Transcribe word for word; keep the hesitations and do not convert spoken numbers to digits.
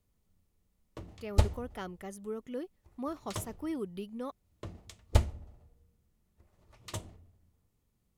তেওঁলোকৰ কাম-কাজবোৰক লৈ মই সঁচাকৈয়ে উদ্বিগ্ন